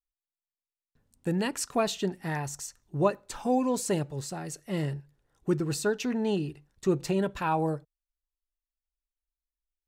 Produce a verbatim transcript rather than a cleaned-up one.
The next question asks, what total sample size, n, would the researcher need to obtain a power